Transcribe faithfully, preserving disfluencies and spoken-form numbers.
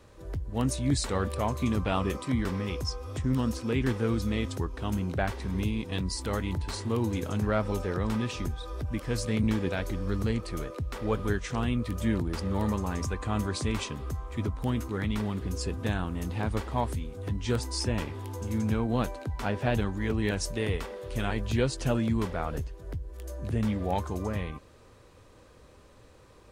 Once you start talking about it to your mates, two months later those mates were coming back to me and starting to slowly unravel their own issues, because they knew that I could relate to it. What we're trying to do is normalize the conversation, to the point where anyone can sit down and have a coffee and just say, you know what, I've had a really ass day, can I just tell you about it? Then you walk away.